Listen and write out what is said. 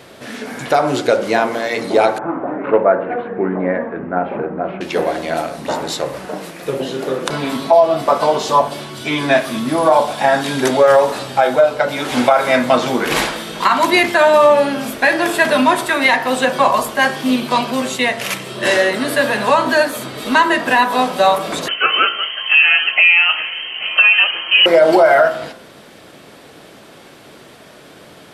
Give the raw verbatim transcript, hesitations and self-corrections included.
I tam uzgadniamy, jak prowadzić wspólnie nasze, nasze działania biznesowe. In Poland, but also in Europe and in the world, I welcome you in Warmia and Mazury. A mówię to z pełną świadomością, jako że po ostatnim konkursie New Seven Wonders mamy prawo do... We are aware